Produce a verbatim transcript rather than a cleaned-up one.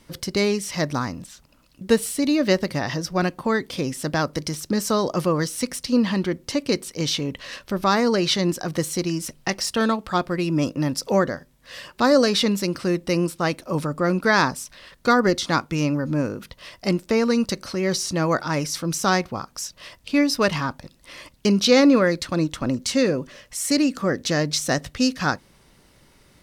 Of today's headlines. The city of Ithaca has won a court case about the dismissal of over sixteen hundred tickets issued for violations of the city's external property maintenance order. Violations include things like overgrown grass, garbage not being removed, and failing to clear snow or ice from sidewalks. Here's what happened. In January twenty twenty-two, City Court Judge Seth Peacock